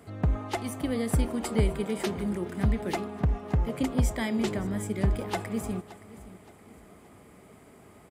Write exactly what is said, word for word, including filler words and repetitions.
इसकी वजह से कुछ देर के लिए शूटिंग रोकना भी पड़ी, लेकिन इस टाइम इस ड्रामा सीरियल के आखिरी सीन